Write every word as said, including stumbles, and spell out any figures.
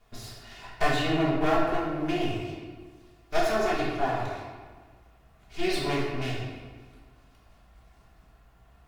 as you would welcome me. That sounds like equality. He's with me.